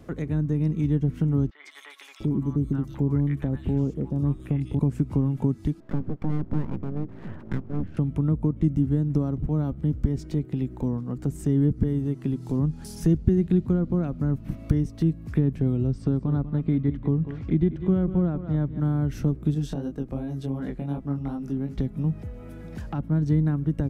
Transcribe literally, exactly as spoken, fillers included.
এখানে দেখেন edit option রয়েছে, এডিটে ক্লিক করুন। তারপর এখানে সম্পূর্ণ কপি করুন কোডটি, কপি করার পর এখানে আপনি সম্পূর্ণ কোডটি দিবেন। দেওয়ার পর আপনি পেজটে ক্লিক করুন, অর্থাৎ সেভ পেজে ক্লিক করুন। সেভ পেজে ক্লিক করার পর আপনার পেজটি ক্রিয়েট হয়ে গেল। সো এখন আপনাকে এডিট করুন। এডিট করার পর আপনি আপনার সব কিছু সাজাতে পারেন, যেমন এখানে আপনার নাম দিবেন টেকনো, আপনার যেই নামটি তাকে